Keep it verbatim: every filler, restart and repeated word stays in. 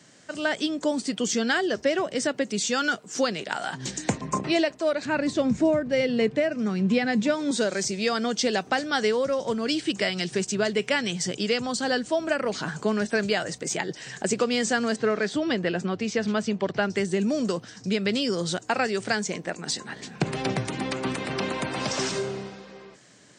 inconstitucional, pero esa petición fue negada. Y el actor Harrison Ford del eterno Indiana Jones recibió anoche la Palma de Oro honorífica en el Festival de Cannes. Iremos a la alfombra roja con nuestra enviada especial. Así comienza nuestro resumen de las noticias más importantes del mundo. Bienvenidos a Radio Francia Internacional.